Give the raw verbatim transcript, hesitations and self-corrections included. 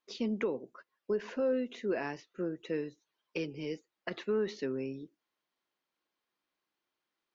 Tiandok, referred to as Brutus in his "Adversary".